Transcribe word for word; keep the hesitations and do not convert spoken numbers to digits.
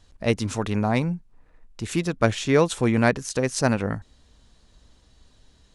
eighteen forty-nine, defeated by Shields for United States Senator.